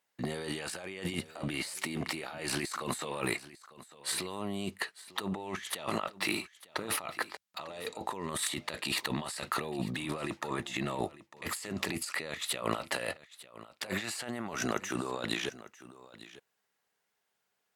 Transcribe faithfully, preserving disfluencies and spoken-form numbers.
Nevedia zariadiť, aby s tým tí hajzli skoncovali. Sloník to bol šťavnatý, to je fakt. Ale aj okolnosti takýchto masakrov bývali poväčšinou excentrické a šťavnaté. Takže sa nemožno čudovať, že...